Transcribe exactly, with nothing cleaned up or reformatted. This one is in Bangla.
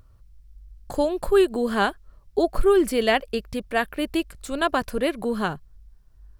খংখুই গুহা উখরুল জেলার একটি প্রাকৃতিক চুনাপাথরের গুহা।